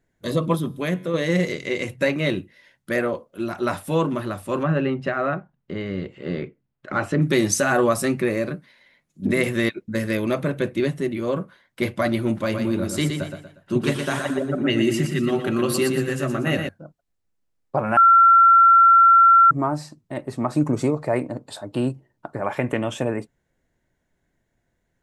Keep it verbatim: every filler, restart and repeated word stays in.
Eso por supuesto es- eh, está en él, pero la- las formas, las formas de la hinchada eh, eh, hacen pensar o hacen creer desde, desde una perspectiva exterior que España es un país muy racista. Tú que estás allá me dices que no, que no lo sientes de esa manera. Para nada es más, eh, es más inclusivos que hay. O sea, aquí a la gente no se le